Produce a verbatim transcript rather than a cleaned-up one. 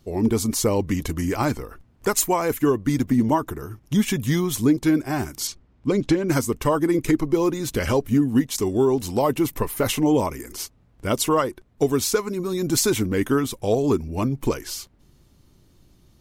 Orm doesn't sell B two B either. That's why if you're a B two B marketer, you should use LinkedIn ads. LinkedIn has the targeting capabilities to help you reach the world's largest professional audience. That's right. Over seventy million decision makers all in one place.